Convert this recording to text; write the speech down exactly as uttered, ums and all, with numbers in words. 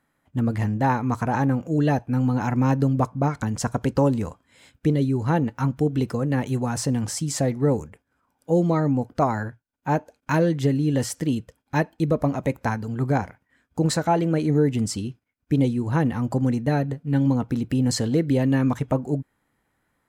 na maghanda makaraan ng ulat ng mga armadong bakbakan sa Kapitolyo, pinayuhan ang publiko na iwasan ang Seaside Road, Omar Mukhtar at Al-Jalila Street at iba pang apektadong lugar. Kung sakaling may emergency, pinayuhan ang komunidad ng mga Pilipino sa Libya na makipag-ug